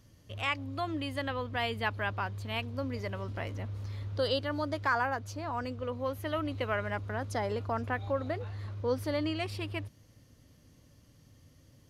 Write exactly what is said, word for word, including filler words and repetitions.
একদম রিজনেবল প্রাইসে আপনারা পাচ্ছেন, একদম রিজনেবল প্রাইসে। তো এটার মধ্যে কালার আছে অনেকগুলো, হোলসেলেও নিতে পারবেন আপনারা, চাইলে কন্ট্রাক্ট করবেন হোলসেলে নিলে সেক্ষেত্রে